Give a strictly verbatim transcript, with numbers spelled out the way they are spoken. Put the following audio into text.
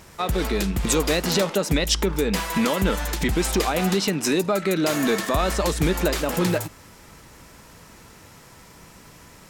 beginnen. So werde ich auch das Match gewinnen. Nonne, wie bist du eigentlich in Silber gelandet? War es aus Mitleid nach hundert...